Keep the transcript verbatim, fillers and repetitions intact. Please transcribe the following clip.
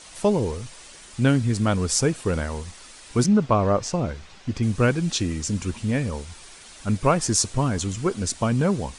Follower, knowing his man was safe for an hour, was in the bar outside, eating bread and cheese and drinking ale, and Bryce's surprise was witnessed by no one.